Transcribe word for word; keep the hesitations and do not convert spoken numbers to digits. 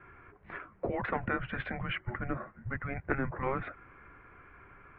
Courts sometimes distinguish between, a, between an employer's